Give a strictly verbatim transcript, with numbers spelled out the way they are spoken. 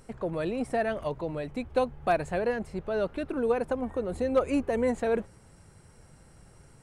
como el Instagram o como el TikTok para saber anticipado qué otro lugar estamos conociendo y también saber